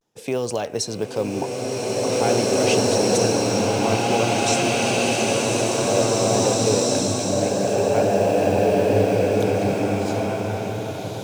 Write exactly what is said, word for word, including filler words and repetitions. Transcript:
It feels like this has become highly professional to the extent that my floor has to sleep. I don't do it and make me feel bad.